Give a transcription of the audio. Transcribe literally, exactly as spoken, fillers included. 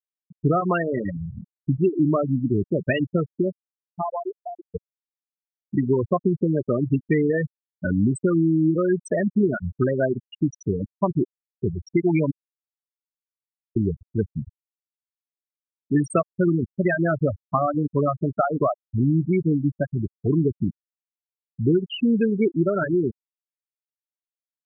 드라마의 주제 음악이기도 했죠. 벤처스의 하와이 파이터, 그리고 서핑송에서는 빅베이의 미스터리를 샘플링한 블랙 아이드 피스의 펌프, 그리고 세 곡이 들려드렸습니다. 일석태우님, 테리 안녕하세요. 방학인 고등학생 딸과 경기 돌기 시작해서 보름 됐습니다. 늘 힘들게 일어나니